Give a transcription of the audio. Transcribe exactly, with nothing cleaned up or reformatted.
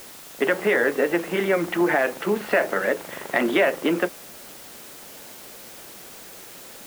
It appears as if helium two had two separate and yet inter